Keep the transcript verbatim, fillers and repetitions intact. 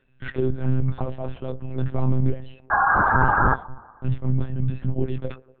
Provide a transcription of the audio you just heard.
Still in einem Haferflocken mit warmer Milch. Jetzt muss ich los. Ich hol mal ein bisschen Honig weg.